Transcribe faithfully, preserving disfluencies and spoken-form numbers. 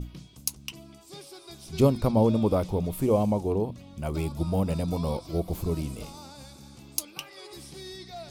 John Kamau nĩ mũthaki wa mũbira wa magũrũ na wĩ ngumo nene mũno gũkũ bũrũri-inĩ.